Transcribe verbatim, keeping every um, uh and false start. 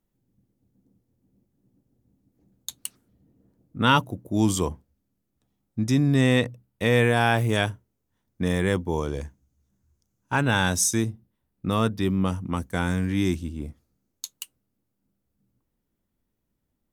N'akụkụ ụzọ, ndị na-ere ahịa na-ere bole a na-asị na ọ dị mma maka nri ehihie.